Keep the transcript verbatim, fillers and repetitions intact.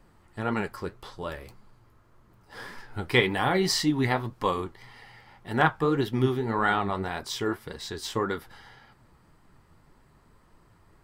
And I'm going to click play. Okay, now you see we have a boat, and that boat is moving around on that surface. It's sort of